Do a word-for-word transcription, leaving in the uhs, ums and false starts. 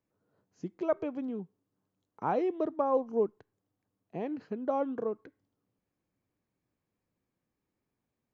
Cyclop Avenue, Aimerbaur Road, and Hendon Road.